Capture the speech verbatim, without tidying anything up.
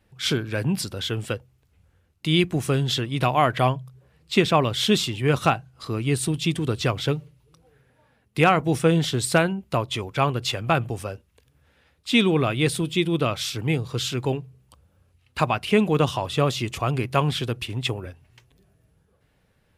是人子的身份。第一部分是一到二章，介绍了施洗约翰和耶稣基督的降生。第二部分是三到九章的前半部分，记录了耶稣基督的使命和事工，他把天国的好消息传给当时的贫穷人。